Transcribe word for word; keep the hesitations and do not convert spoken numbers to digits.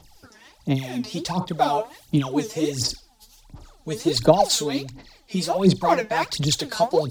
And he talked about, you know, with his with his golf swing, he's always brought it back to just a couple of